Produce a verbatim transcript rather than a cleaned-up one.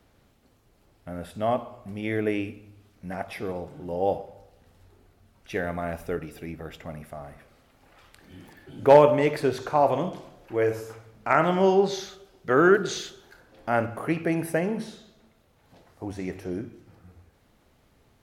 And it's not merely natural law. Jeremiah thirty-three verse twenty-five. God makes his covenant with animals, birds, and creeping things. Hosea two.